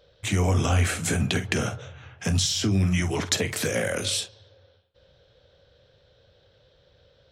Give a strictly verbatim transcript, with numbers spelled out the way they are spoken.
your life, Vindicta, and soon you will take theirs.